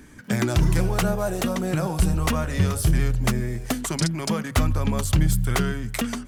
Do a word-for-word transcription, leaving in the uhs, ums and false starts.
And I can't want nobody coming out, say nobody else fit me. So make nobody count on my mistake.